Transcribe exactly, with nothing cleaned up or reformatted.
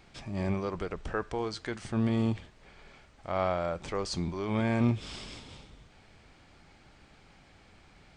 And a little bit of purple is good for me. Uh, throw some blue in.